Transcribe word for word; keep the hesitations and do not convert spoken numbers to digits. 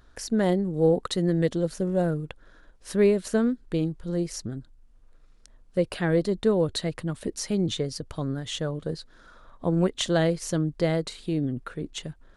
Six men walked in the middle of the road, three of them being policemen. They carried a door taken off its hinges upon their shoulders, on which lay some dead human creature,